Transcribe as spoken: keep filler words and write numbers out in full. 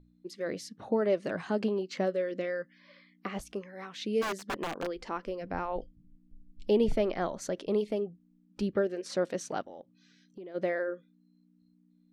seems very supportive. They're hugging each other. They're asking her how she is, but not really talking about anything else, like anything deeper than surface level. You know, they're